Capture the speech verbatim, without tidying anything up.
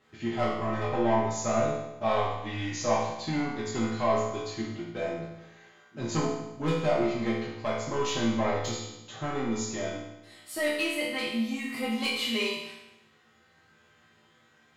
If you have it running along the side of the soft tube, it's going to cause the tube to bend. And so with that, we can get complex motion by just turning the skin. So is it that you could literally